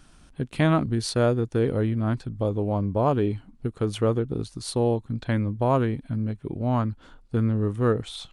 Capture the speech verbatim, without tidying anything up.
It cannot be said that they are united by the one body, because rather does the soul contain the body and make it one than the reverse.